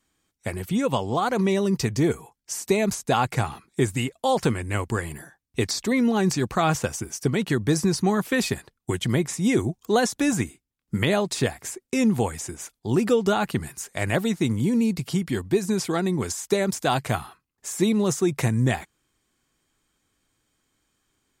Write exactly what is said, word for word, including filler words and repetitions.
And if you have a lot of mailing to do, Stamps dot com is the ultimate no-brainer. It streamlines your processes to make your business more efficient, which makes you less busy. Mail checks, invoices, legal documents, and everything you need to keep your business running with Stamps dot com. Seamlessly connect.